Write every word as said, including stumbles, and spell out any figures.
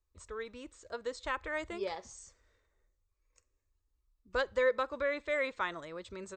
story beats of this chapter, I think. Yes. But they're at Buckleberry Ferry finally, which means